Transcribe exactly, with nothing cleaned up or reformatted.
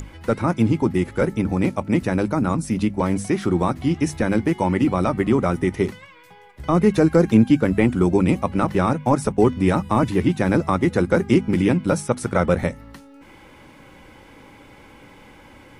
तथा इन्हीं को देखकर इन्होंने अपने चैनल का नाम सीजी क्वाइंस से शुरुआत की। इस चैनल पे कॉमेडी वाला वीडियो डालते थे। आगे चलकर इनकी कंटेंट लोगों ने अपना प्यार और सपोर्ट दिया। आज यही चैनल आगे चलकर एक मिलियन प्लस सब्सक्राइबर है।